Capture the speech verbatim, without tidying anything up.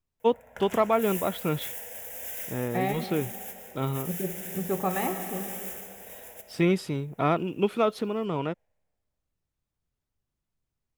Tô, tô trabalhando bastante. É, e você? É, Aham. no seu, no seu comércio? Sim, sim. Ah, no final de semana não, né?